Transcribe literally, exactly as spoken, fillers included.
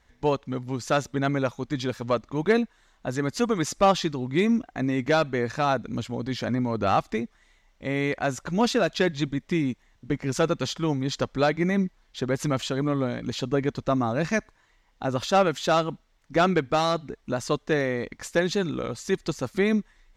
בוט מבוסס בינה מלאכותית של חברת גוגל, אז הם יצאו במספר שדרוגים, אני אגע באחד משמעותי שאני מאוד אהבתי. אז כמו של ה-צ'אט ג'י פי טי בגרסת התשלום יש את הפלאגינים, שבעצם מאפשרים לו לשדרג את אותה מערכת, אז עכשיו אפשר גם בברד לעשות extension, להוסיף תוספים,